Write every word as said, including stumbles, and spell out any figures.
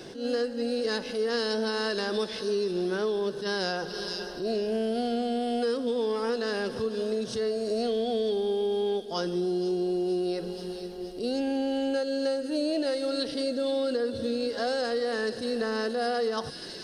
الذي أحياها لمحيي الموتى إنه على كل شيء قدير. إن الذين يلحدون في آياتنا لا يخفون